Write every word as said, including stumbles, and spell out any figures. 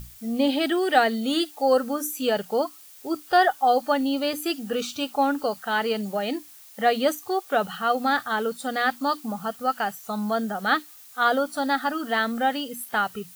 नेहरू र ली कोर्बुसियरको उत्तर औपनिवेशिक दृष्टिकोणको कार्यान्वयन र यसको प्रभावमा आलोचनात्मक महत्त्वका सम्बन्धमा आलोचनाहरू राम्ररी स्थापित